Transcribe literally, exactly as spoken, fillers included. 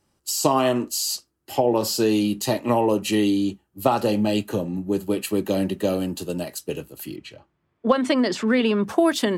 science, policy, technology, vade mecum with which we're going to go into the next bit of the future. One thing that's really important